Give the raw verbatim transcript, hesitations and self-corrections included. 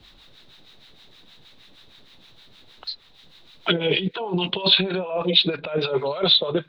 É, então, não posso revelar muitos detalhes agora, só depois